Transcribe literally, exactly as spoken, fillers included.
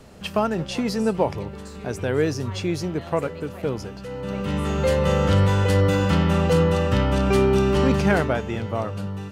Fun in choosing the bottle as there is in choosing the product that fills it. We care about the environment.